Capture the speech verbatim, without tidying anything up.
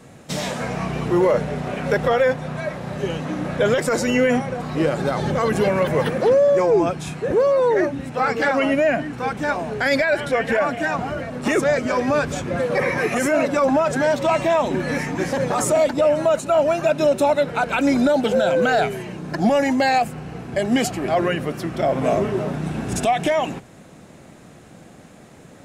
We what? That car there? Yeah. That Lexus I seen you in? Yeah, that one. How much you want to run for? Woo! Yo, much. Woo! Start counting you there. Start counting. I ain't got to start counting. Start counting. I said yo much. I said yo much, man. Start counting. I said yo much. No, we ain't got to do no talking. I, I need numbers now. Math. Money, math, and mystery. I'll run you for two thousand dollars. Start counting.